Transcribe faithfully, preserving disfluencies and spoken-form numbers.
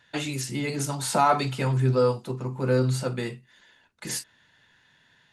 e eles não sabem que é um vilão, tô procurando saber. Porque